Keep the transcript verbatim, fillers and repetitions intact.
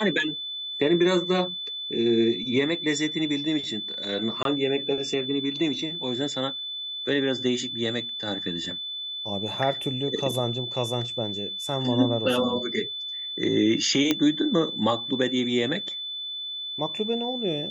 Yani ben senin biraz da e, yemek lezzetini bildiğim için, e, hangi yemekleri sevdiğini bildiğim için o yüzden sana böyle biraz değişik bir yemek tarif edeceğim. Abi her türlü kazancım kazanç bence. Sen bana ver o Tamam, zaman. okey. E, şeyi duydun mu? Maklube diye bir yemek. Maklube ne oluyor ya?